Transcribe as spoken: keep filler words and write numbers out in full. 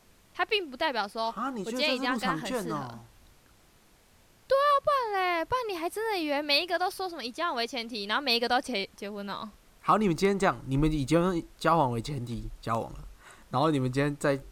它并不代表说我今天一定要跟他很适合。哦、对啊，不然嘞，不然你还真的以为每一个都说什么以交往为前提，然后每一个都结结婚哦？好，你们今天这样，你们以交交往为前提交往了，然后你们今天在